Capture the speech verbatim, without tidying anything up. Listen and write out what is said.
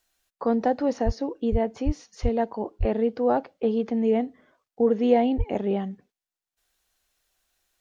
Kontatu ezazu idatziz zelako errituak egiten diren Urdiain herrian.